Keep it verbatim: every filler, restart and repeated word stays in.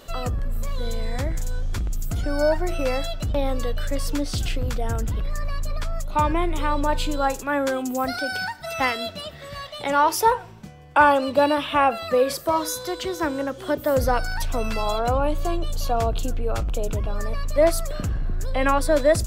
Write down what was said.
up there, two over here, and a Christmas tree down here. Comment how much you like my room, one to ten. And also, I'm gonna have baseball stitches. I'm gonna put those up tomorrow, I think, so I'll keep you updated on it. This, and also this